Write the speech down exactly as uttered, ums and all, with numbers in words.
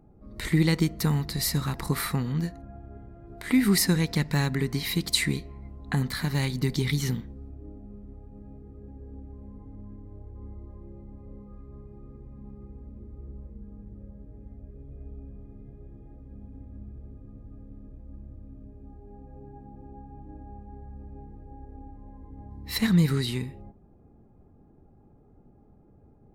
plus la détente sera profonde, plus vous serez capable d'effectuer un travail de guérison. Fermez vos yeux.